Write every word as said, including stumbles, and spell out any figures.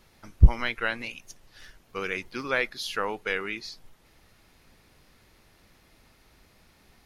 and pomegranate, but I do like strawberries.